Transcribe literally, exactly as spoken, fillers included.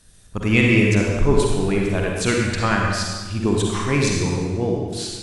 But the Indians at the post believe that at certain times he goes crazy over wolves.